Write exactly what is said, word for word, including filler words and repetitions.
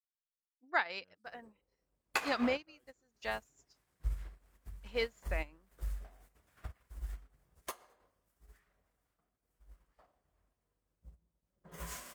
Right, but and, you know, maybe this is just his thing.